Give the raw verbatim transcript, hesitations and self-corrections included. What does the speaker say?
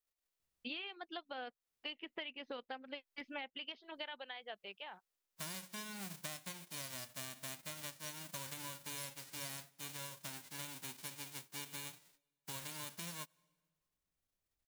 ये मतलब अ, कि- किस तरीके से होता है, मतलब इसमें एप्लीकेशन वगैरह बनाए जाते हैं क्या? हाँ, इसमें बैकएंड किया जाता है। बैकएंड जैसे ही कोडिंग होती है किसी ऐप की, जो फंक्शनिंग पीछे की जितनी भी कोडिंग होती है वो